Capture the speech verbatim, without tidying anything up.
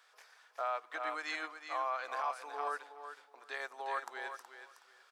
Uh, good to be with you uh, in the house of the Lord, on the day of the Lord with